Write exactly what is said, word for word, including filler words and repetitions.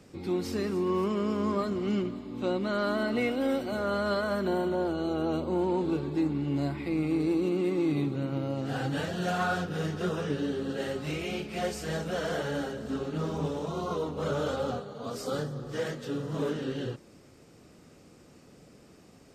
سرا فما للآن لا أبدي النحيبا أنا العبد الذي كسب الذنوب وصدته